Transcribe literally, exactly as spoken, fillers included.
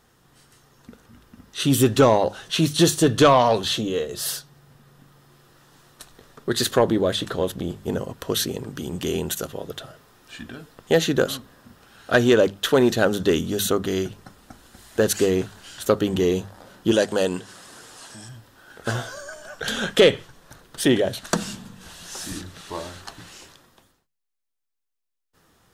She's a doll. She's just a doll, she is. Which is probably why she calls me, you know, a pussy and being gay and stuff all the time. She does? Yeah, she does. Oh. I hear like twenty times a day, you're so gay. That's gay. Stop being gay. You like men. Okay. See you guys. See you. Bye.